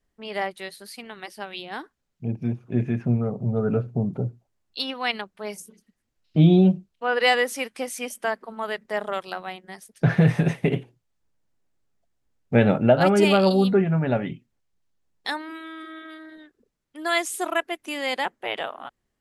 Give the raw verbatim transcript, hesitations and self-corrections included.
Mira, yo eso sí no me sabía. Ese es, ese es uno, uno de los puntos. Y bueno, pues Y podría decir que sí está como de terror la vaina esta. sí. Bueno, La Dama y el Oye, y Vagabundo yo no me la vi. mm, no es repetidera, pero